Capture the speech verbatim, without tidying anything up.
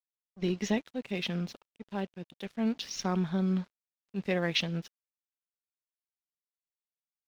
The exact locations occupied by the different Samhan confederations